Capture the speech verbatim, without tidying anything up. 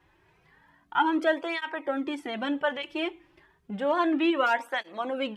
अब हम चलते हैं यहाँ पे सत्ताईस पर। देखिए जोहन बी वाटसन मनोविज्ञान